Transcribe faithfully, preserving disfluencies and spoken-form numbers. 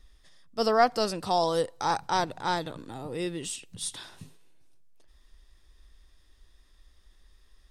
But the ref doesn't call it. I, I, I don't know. It was just...